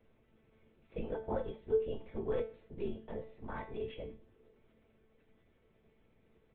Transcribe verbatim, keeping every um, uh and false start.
Singapore is looking towards being a smart nation.